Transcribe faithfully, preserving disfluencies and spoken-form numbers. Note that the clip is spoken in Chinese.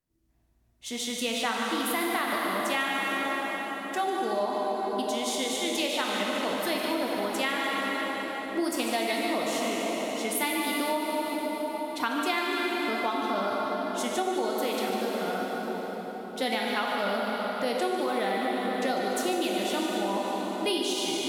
是世界上第三大的国家。中国一直是世界上人口最多的国家，目前的人口是十三亿多。长江和黄河是中国最长的河，这两条河对中国人这五千年的生活、历史